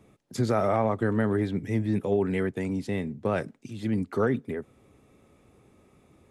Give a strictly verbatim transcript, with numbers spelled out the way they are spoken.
since I, all I can remember, he's he's been old and everything he's in, but he's been great there.